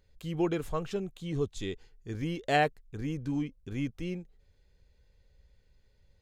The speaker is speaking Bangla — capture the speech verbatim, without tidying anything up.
কিবোর্ডের ফাংশন কী হচ্ছে রি এক, রি দুই, রি তিন